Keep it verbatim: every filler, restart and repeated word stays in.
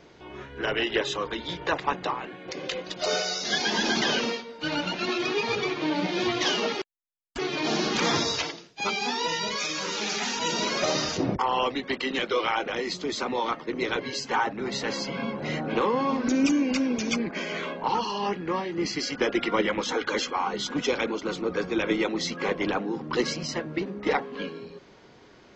La bella sorellita fatal. Oh, mi pequeña dorada, esto es amor a primera vista, ¿no es así? ¿No? Oh, no hay necesidad de que vayamos al Cachemar. Escucharemos las notas de la bella música del amor precisamente aquí.